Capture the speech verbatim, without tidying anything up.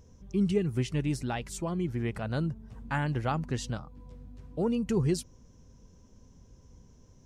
Indian visionaries like Swami Vivekananda and Ramakrishna. Owing to his